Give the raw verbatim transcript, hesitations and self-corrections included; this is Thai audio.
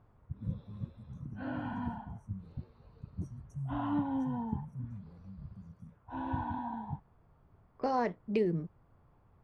ก็ดื่ม